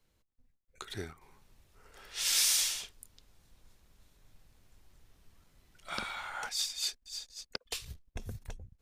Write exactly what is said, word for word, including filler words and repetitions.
그래요. 아, 시- 시- 시-